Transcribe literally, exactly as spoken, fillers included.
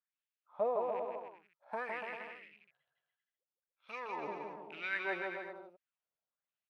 Ho, hey, ho,